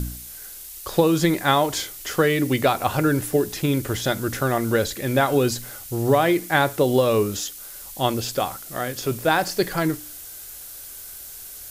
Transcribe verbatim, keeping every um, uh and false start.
closing out trade, we got one hundred fourteen percent return on risk, and that was right at the lows on the stock. All right, so that's the kind of